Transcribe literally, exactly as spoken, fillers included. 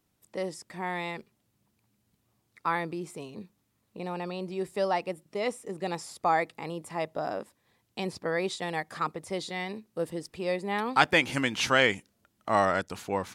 this current R and B scene? You know what I mean? Do you feel like it's this is going to spark any type of inspiration or competition with his peers now? I think him and Trey are at the forefront.